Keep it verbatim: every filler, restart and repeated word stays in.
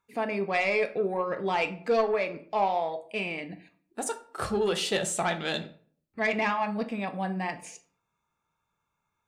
funny way or like going all in. That's a cool as shit assignment. Right now I'm looking at one that's